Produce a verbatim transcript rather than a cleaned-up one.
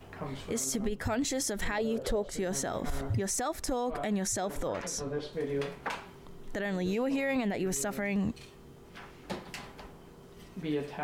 is to be conscious of how you talk to yourself, your self-talk and your self-thoughts that only you were hearing and that you were suffering. Be attached.